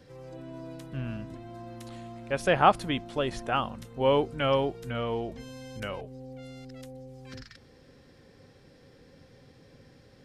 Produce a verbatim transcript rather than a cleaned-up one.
Hmm. Guess they have to be placed down. Whoa, no, no, no.